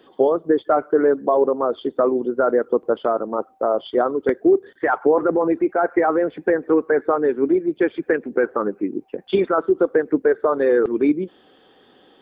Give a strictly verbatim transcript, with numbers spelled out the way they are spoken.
fost, deci taxele au rămas și salubrizarea tot așa a rămas ca și anul trecut. Se acordă bonificație, avem și pentru persoane juridice și pentru persoane fizice. cinci la sută pentru persoane juridice,